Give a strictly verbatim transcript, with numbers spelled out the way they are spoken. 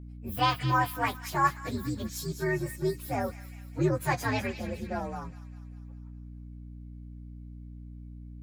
Zach Moss like chalk, but he's even cheaper this week, so we will touch on everything as we go along.